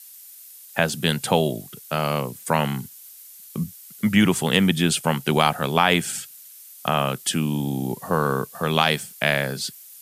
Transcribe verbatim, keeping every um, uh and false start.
has been told uh, from beautiful images from throughout her life uh, to her her life as